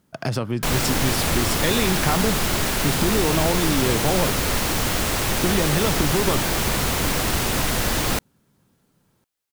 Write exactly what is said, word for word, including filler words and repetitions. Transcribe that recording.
Altså, hvis, hvis, hvis, hvis alle ens kampe bliver spillet under ordentlige uh, forhold, så vil jeg hellere spille fodbold.